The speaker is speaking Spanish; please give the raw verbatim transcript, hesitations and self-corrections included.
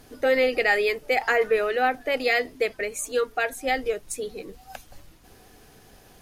En el gradiente alveolo-arterial de presión parcial de oxígeno.